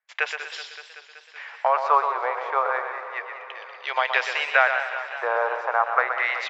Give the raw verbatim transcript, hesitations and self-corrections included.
Also, you make sure uh, you, you might have seen that there is an apply to each